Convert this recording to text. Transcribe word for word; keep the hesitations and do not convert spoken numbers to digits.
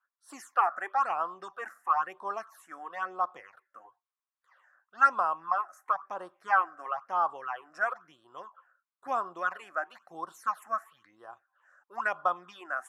si sta preparando per fare colazione all'aperto. La mamma sta apparecchiando la tavola in giardino quando arriva di corsa sua figlia, una bambina